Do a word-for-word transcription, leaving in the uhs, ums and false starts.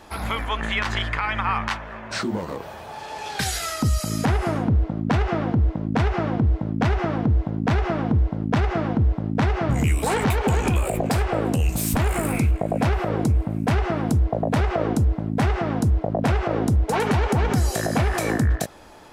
fünfundvierzig Kilometer pro Stunde. Schumacher.